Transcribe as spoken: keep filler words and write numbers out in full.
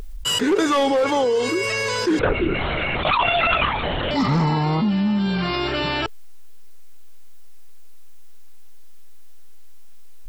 It's all my fault.